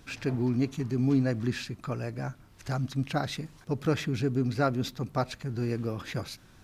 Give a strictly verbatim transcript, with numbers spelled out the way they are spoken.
Szczególnie kiedy mój najbliższy kolega w tamtym czasie poprosił, żebym zawiózł tą paczkę do jego siostry.